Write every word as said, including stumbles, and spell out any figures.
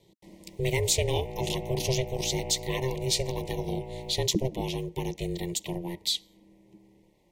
Mirem, si no, els recursos i cursets que ara a l'inici de la tardor se'ns proposen per a tindre'ns torbats.